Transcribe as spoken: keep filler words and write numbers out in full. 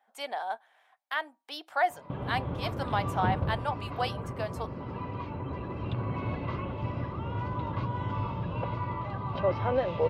dinner and be present and give them my time and not be waiting to go and talk. 저 사는 뭐